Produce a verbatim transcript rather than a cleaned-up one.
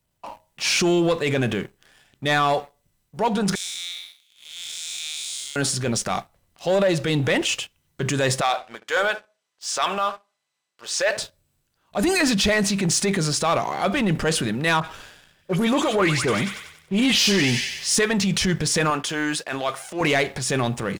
sure what they're going to do. Now, Brogdon's is going to start. Holiday's been benched, but do they start McDermott, Sumner, Brissett? I think there's a chance he can stick as a starter. I've been impressed with him. Now, if we look at what he's doing, he's shooting seventy-two percent on twos and like forty-eight percent on threes.